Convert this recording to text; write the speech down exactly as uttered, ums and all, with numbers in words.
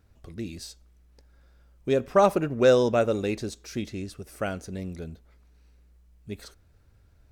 police. We had profited well by the latest treaties with France and England. The